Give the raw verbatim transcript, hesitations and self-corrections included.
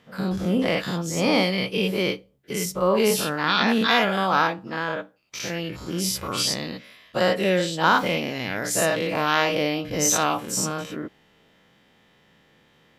company that comes in, if it is bogus or not. I mean, I don't know, I'm not a trained police person, but there's nothing there except a guy getting pissed off at someone through